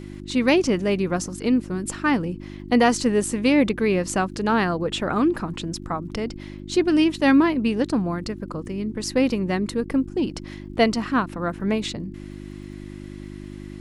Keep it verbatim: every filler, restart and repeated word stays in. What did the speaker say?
She rated Lady Russell's influence highly, and as to the severe degree of self-denial which her own conscience prompted, she believed there might be little more difficulty in persuading them to a complete than to half a reformation.